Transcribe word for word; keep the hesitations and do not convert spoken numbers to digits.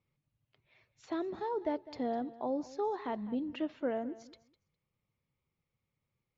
Somehow that term also had been referenced.